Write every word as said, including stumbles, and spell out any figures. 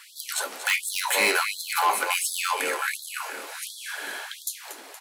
So, okay, I'll off an Ethiopia right now.